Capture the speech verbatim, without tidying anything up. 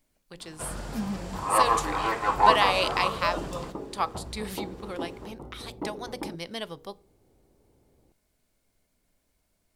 which is so true. But I, I have talked to a few people who are like, man, I don't want the commitment of a book